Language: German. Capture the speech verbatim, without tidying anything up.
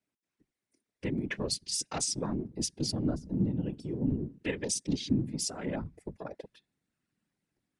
Der Mythos des Aswan ist besonders in den Regionen der westlichen Visayas verbreitet.